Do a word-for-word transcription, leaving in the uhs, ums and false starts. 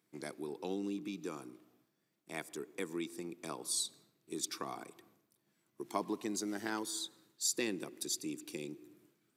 That will only be done after everything else is tried. Republicans in the House, stand up to Steve King.